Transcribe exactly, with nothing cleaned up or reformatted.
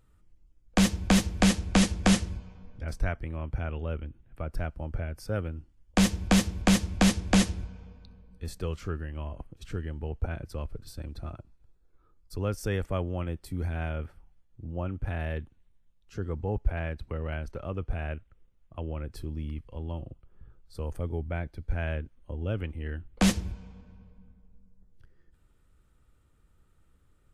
That's tapping on pad eleven. If I tap on pad seven, it's still triggering off. It's triggering both pads off at the same time. So let's say if I wanted to have one pad trigger both pads, whereas the other pad I wanted to leave alone. So if I go back to pad eleven here,